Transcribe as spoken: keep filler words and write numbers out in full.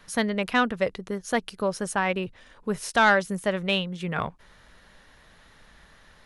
send an account of it to the Psychical Society with stars instead of names, you know.